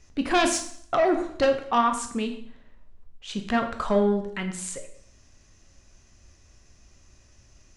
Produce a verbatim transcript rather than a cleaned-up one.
Because, oh, don't ask me. She felt cold and sick.